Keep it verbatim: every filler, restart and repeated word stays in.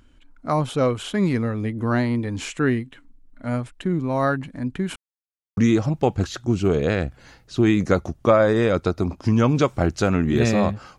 also singularly grained and streaked, of too large and too small. 우리 헌법 백십구 조에 소위 그러니까 국가의 어떤 균형적 발전을 위해서 네.